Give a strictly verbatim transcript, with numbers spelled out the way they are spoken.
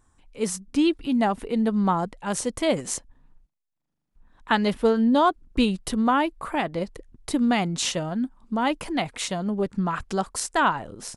is deep enough in the mud as it is. And it will not be to my credit to mention my connection with Matlock Styles.